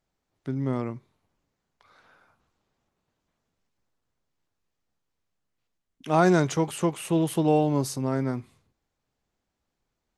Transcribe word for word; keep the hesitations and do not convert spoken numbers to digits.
Bilmiyorum. Aynen, çok çok sulu sulu olmasın, aynen.